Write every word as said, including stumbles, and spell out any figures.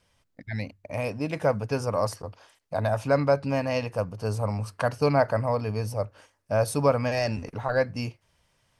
يعني هي دي اللي كانت بتظهر اصلا. يعني افلام باتمان هي اللي كانت بتظهر، مس- كرتونها كان هو اللي بيظهر. آه سوبرمان، الحاجات دي.